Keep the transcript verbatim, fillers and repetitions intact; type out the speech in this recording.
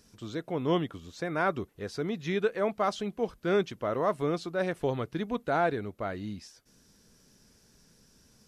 Dos econômicos do Senado, essa medida é um passo importante para o avanço da reforma tributária no país.